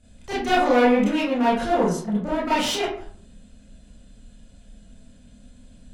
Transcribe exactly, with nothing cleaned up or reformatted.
The devil are you doing in my clothes and aboard my ship?